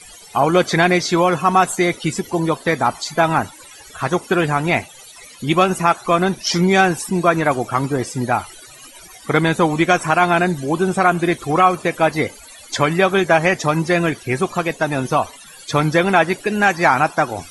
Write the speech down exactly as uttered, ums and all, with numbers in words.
아울러 지난해 시월 하마스의 기습 공격 때 납치당한 가족들을 향해 이번 사건은 중요한 순간이라고 강조했습니다. 그러면서 우리가 사랑하는 모든 사람들이 돌아올 때까지 전력을 다해 전쟁을 계속하겠다면서 전쟁은 아직 끝나지 않았다고